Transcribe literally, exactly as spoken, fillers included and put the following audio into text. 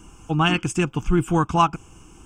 all night. I can stay up till three, four o'clock.